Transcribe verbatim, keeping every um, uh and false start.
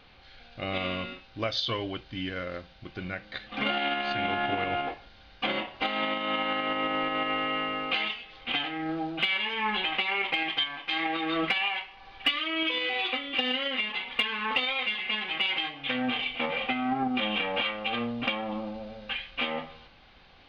Uh, less so with the uh, with the neck single coil.